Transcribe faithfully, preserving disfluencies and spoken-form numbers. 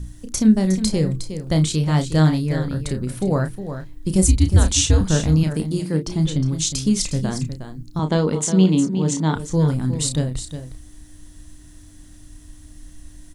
him better too than she had done a year or two before, because he did not show her any of the eager attention which teased her then, although its meaning was not fully understood.